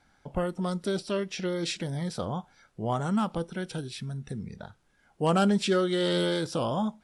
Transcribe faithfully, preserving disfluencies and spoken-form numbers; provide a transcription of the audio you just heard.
어파트먼트 서치를 실행해서 원하는 아파트를 찾으시면 됩니다. 원하는 지역에서